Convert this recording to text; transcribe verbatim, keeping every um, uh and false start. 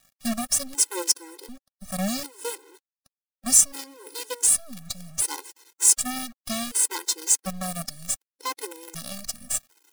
perhaps in his rose garden, with a new vim, whistling or even singing to himself stray gay snatches of melodies popular in the eighties.